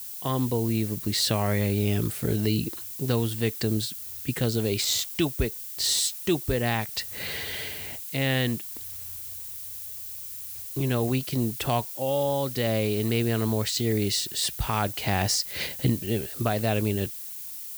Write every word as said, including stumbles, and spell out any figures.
unbelievably sorry I am for the those victims because of a stupid, stupid act. And, you know, we can talk all day and maybe on a more serious podcast, and by that I mean a